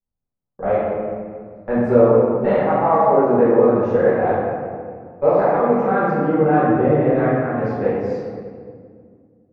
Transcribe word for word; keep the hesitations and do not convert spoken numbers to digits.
right? And so, man, how powerful is it that you're willing to share that? But also, how many times have you and I been in that kind of space?